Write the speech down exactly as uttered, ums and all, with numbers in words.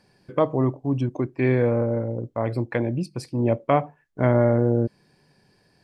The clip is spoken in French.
Pas pour le coup du côté, euh, par exemple, cannabis, parce qu'il n'y a pas euh,